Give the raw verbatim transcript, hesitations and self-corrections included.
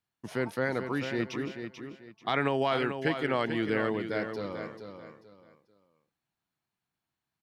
Fan, fan, appreciate you. I don't know why they're picking on you there with that. Uh,